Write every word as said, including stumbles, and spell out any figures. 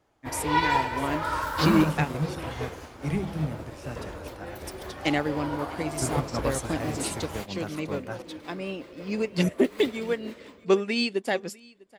And everyone wore crazy socks to their appointments and took pictures, and they would, I mean, you would, you wouldn't believe the type of